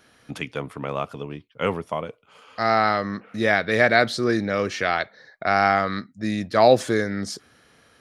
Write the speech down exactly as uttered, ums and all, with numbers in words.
and take them for my lock of the week. I overthought it. Um, yeah, they had absolutely no shot. Um, the Dolphins